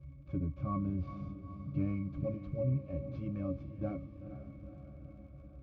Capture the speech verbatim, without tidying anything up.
to the Thomas Gang twenty twenty at gmail dot com.